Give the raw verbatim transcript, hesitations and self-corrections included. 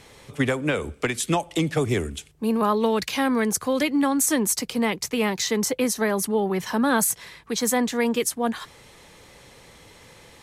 We don't know, but it's not incoherent. Meanwhile, Lord Cameron's called it nonsense to connect the action to Israel's war with Hamas, which is entering its one hundredth